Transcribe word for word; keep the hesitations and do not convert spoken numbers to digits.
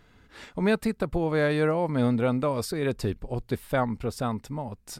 Om jag tittar på vad jag gör av med under en dag så är det typ åttiofem procent mat.